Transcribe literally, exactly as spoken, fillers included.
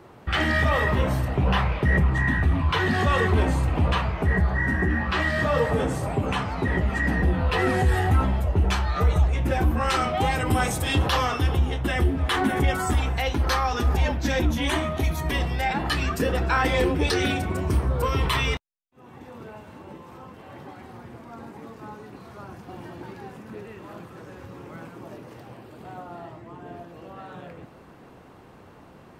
I M P.